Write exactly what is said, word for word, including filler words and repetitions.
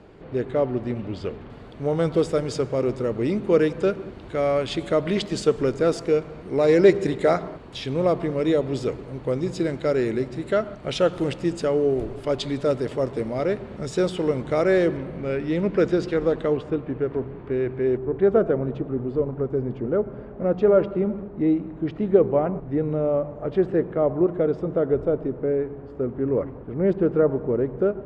de cablu din Buzău. În momentul ăsta mi se pare o treabă incorectă ca și cabliștii să plătească la Electrica și nu la Primăria Buzău, în condițiile în care Electrica, așa cum știți, au o facilitate foarte mare, în sensul în care ei nu plătesc chiar dacă au stâlpii pe, pe, pe proprietatea municipiului Buzău, nu plătesc niciun leu. În același timp, ei câștigă bani din uh, aceste cabluri care sunt agățate pe stâlpii lor. Deci nu este o treabă corectă.